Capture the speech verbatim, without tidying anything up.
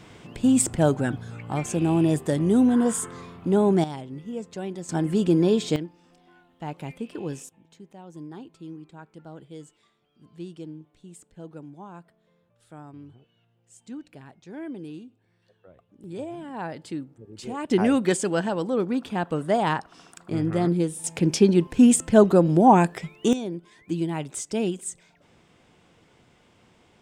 Peace Pilgrim, also known as the Numinous Nomad, and he has joined us on Vegan Nation. Back, I think it was two thousand nineteen, we talked about his vegan Peace Pilgrim walk from Stuttgart, Germany. Right. Yeah, to Chattanooga, so we'll have a little recap of that. And mm-hmm. then his continued Peace Pilgrim walk in the United States.